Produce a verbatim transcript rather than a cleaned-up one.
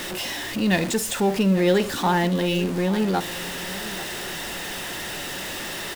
you know, just talking really kindly, really loving.